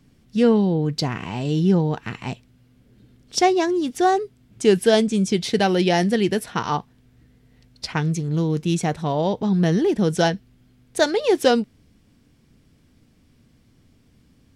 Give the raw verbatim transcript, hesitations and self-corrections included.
又窄又矮。山羊一钻就钻进去，吃到了园子里的草。长颈鹿低下头往门里头钻，怎么也钻不